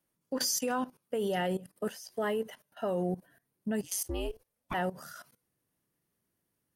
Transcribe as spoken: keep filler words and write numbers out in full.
Wsio, beiau, wrthblaid, how, noethni, dewch.